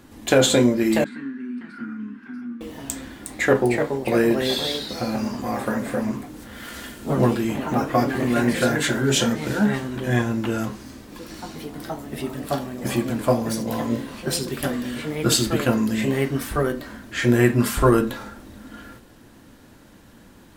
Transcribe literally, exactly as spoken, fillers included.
Testing the triple, triple blades, blades um, offering from one of the more popular manufacturers out there, and uh, if you've been following along, if you've been following along this has become the this has become the Schadenfreude Schadenfreude